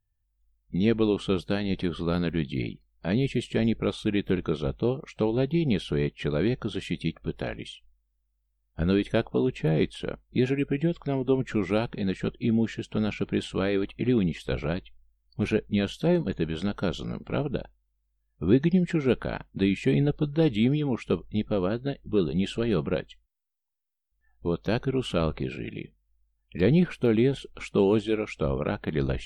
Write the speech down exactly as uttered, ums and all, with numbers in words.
Не было у создания этих зла на людей, а нечистью они прослыли только за то, что владение свое от человека защитить пытались. Оно ведь как получается, ежели придет к нам в дом чужак и начнет имущество наше присваивать или уничтожать, мы же не оставим это безнаказанным, правда? Выгоним чужака, да еще и наподдадим ему, чтоб неповадно было не свое брать. Вот так и русалки жили. Для них что лес, что озеро, что овраг или лощина